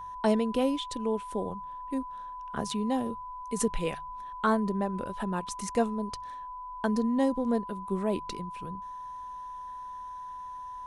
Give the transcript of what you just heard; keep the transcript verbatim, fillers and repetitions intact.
I am engaged to Lord Fawn, who, as you know, is a peer, and a member of Her Majesty's government, and a nobleman of great influence.